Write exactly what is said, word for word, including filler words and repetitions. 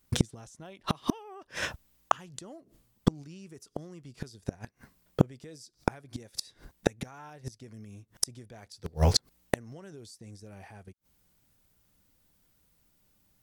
Yankees last night. Ha-ha! I don't believe it's only because of that, but because I have a gift that God has given me to give back to the world. And one of those things that I have